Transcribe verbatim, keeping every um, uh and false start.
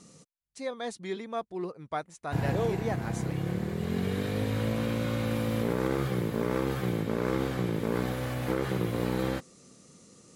C M S B lima puluh empat standar kirian asli.